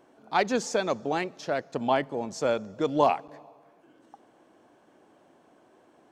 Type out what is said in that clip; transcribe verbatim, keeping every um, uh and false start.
I just sent a blank check to Michael and said, good luck.